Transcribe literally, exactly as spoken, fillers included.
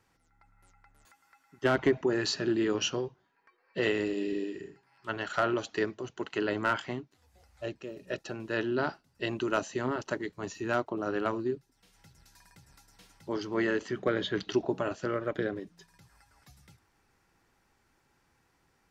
ya que puede ser lioso eh, manejar los tiempos, porque la imagen hay que extenderla en duración hasta que coincida con la del audio. Os voy a decir cuál es el truco para hacerlo rápidamente.